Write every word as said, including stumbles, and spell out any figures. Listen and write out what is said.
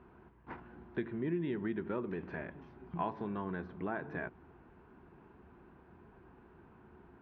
The Community and Redevelopment Tax, also known as the Black Tax,